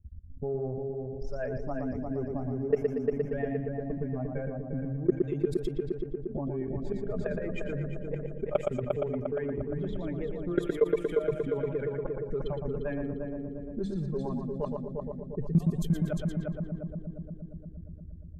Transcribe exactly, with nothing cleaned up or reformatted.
or say playing like you're playing a big band or something like that, and you really just want to, once you've got that extra, extra forty-three, you just want to get through the orchestra, you want to get to the top of the band, this is the one. It's not tuned up.